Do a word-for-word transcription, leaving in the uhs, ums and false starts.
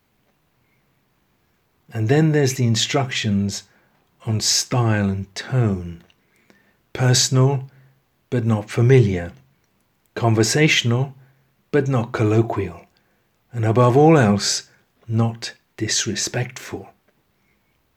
And then there's the instructions on style and tone. Personal, but not familiar. Conversational, but not colloquial. And above all else, not disrespectful.